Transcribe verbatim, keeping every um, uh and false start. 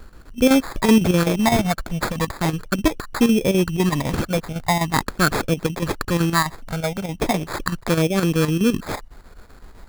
Yes, M J may have considered things a bit too egg womanish, making all that fuss over just going off on a little chase after a wandering moose.